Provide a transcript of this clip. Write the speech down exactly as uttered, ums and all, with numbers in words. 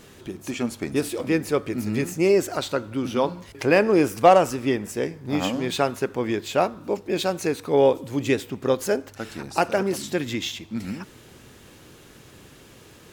tysiąc pięćset. Jest więcej o pięćset, mm-hmm. więc nie jest aż tak dużo. Tlenu jest dwa razy więcej niż Aha. w mieszance powietrza, bo w mieszance jest około dwadzieścia procent, tak jest, a tam tak. jest czterdzieści procent. Mm-hmm.